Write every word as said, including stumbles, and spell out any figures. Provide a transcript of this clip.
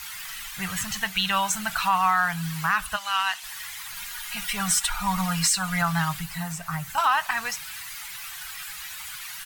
We listened to the Beatles in the car and laughed a lot. It feels totally surreal now because I thought I was...